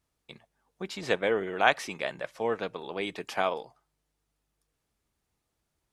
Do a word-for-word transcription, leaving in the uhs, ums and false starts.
which is a very relaxing and affordable way to travel.